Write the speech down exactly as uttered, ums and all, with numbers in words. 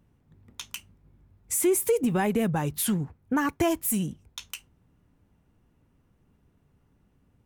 sixty divided by two na thirty.